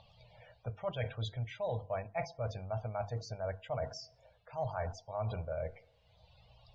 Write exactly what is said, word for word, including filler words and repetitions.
The project was controlled by an expert in mathematics and electronics, Karl-Heinz Brandenburg.